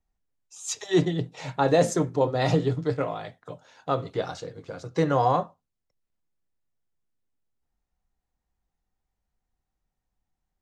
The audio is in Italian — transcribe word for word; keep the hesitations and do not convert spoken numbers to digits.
Sì, adesso è un po' meglio però ecco. Ah, mi piace, mi piace. A te no?